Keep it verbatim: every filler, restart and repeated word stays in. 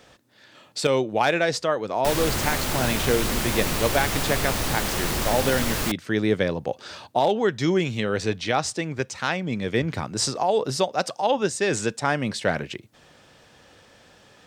So why did I start with all those tax planning shows in the beginning? Go back and check out the tax series. It's all there in your feed, freely available. All we're doing here is adjusting the timing of income. This is all, this is all that's all this is, is a timing strategy.